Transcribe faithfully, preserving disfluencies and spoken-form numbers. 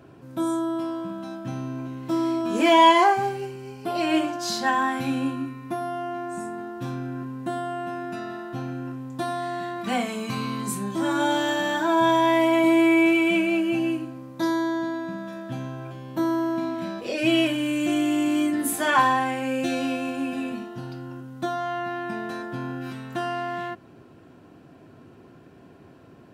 Yeah, it shines. There's light inside.